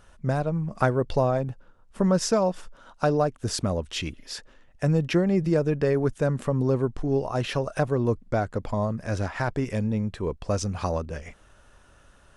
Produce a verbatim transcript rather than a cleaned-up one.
"Madam," I replied, "for myself, I like the smell of cheese, and the journey the other day with them from Liverpool I shall ever look back upon as a happy ending to a pleasant holiday."